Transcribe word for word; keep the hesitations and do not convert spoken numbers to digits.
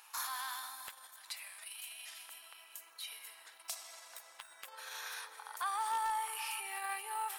I hear your